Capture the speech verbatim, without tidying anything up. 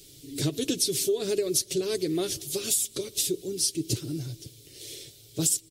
Kapitel zuvor hat er uns klar gemacht, was Gott für uns getan hat. Was